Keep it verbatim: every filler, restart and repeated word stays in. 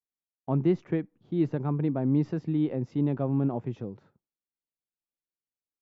On this trip, he is accompanied by Missus Lee and senior government officials.